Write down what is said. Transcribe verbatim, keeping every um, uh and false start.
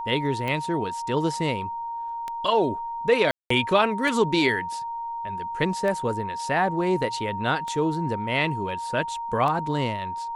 Beggar's answer was still the same. "Oh, they are Hakon Grizzlebeards." And the princess was in a sad way that she had not chosen the man who had such broad lands.